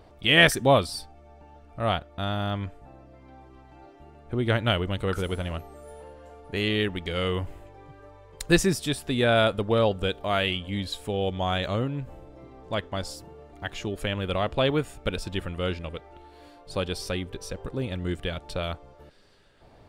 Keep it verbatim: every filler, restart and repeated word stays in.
Yes, it was. Alright, um... Who are we going? No, we won't go over there with anyone. There we go. This is just the, uh, the world that I use for my own, like my actual family that I play with, but it's a different version of it. So I just saved it separately and moved out, uh,